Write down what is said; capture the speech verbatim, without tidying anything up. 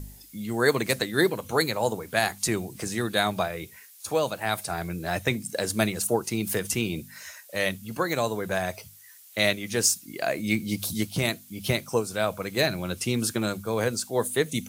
you were able to get that. You were able to bring it all the way back, too, because you were down by twelve at halftime, and I think as many as fourteen, fifteen. And you bring it all the way back, and you just uh, you, you you can't you can't close it out. But again, when a team is going to go ahead and score fifty